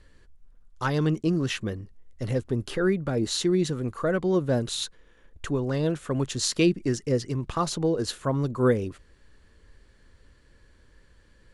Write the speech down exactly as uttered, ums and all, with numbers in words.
I am an Englishman and have been carried by a series of incredible events to a land from which escape is as impossible as from the grave.